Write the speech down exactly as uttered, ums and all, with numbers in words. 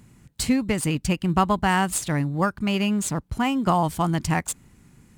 Too busy taking bubble baths during work meetings or playing golf on the text